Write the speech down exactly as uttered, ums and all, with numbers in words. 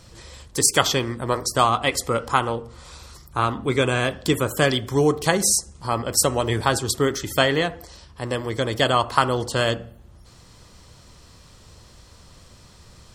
discussion amongst our expert panel. Um, we're going to give a fairly broad case um, of someone who has respiratory failure, and then we're going to get our panel to